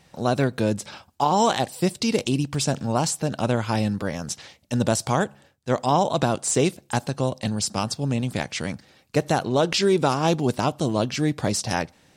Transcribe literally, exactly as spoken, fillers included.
leather goods, all at fifty to eighty percent less than other high-end brands. And the best part? They're all about safe, ethical, and responsible manufacturing. Get that luxury vibe without the luxury price tag.